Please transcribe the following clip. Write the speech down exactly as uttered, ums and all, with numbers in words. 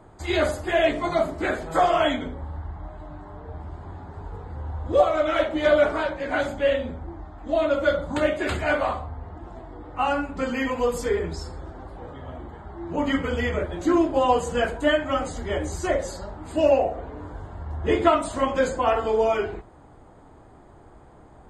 He escaped for the fifth time! What an I P L it has been! One of the greatest ever! Unbelievable saves. Would you believe it? Two balls left, ten runs to get. Six, four. He comes from this part of the world.